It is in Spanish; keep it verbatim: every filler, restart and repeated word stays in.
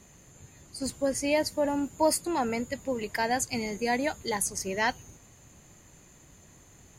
Sus poesías fueron póstumamente publicadas en el diario "La Sociedad".